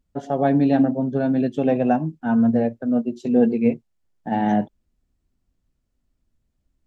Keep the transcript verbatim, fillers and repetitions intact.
সবাই মিলে আমরা বন্ধুরা মিলে চলে গেলাম। আমাদের একটা নদী ছিল ওদিকে। আহ